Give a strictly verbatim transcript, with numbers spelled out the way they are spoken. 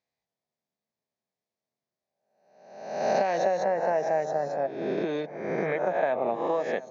ใช่ใช่ใช่ใช่ใช่ใช่คือเม็ดกาแฟพอเราคั่วเสร็จ